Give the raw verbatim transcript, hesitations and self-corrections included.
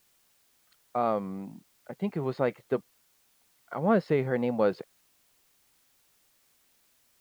Um, I think it was like the I want to say her name was